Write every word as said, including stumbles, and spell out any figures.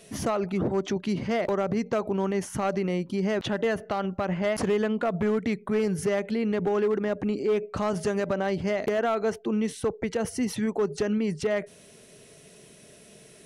साल की हो चुकी है और अभी तक उन्होंने शादी नहीं की है। छठे स्थान पर है श्रीलंका ब्यूटी क्वीन जैकलीन ने बॉलीवुड में अपनी एक खास जगह बनाई है। तेरह अगस्त उन्नीस सौ पिचासी ईस्वी को जन्मी जैक